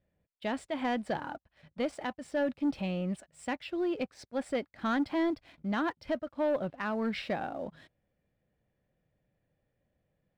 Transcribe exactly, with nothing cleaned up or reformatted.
Just a heads up, this episode contains sexually explicit content not typical of our show.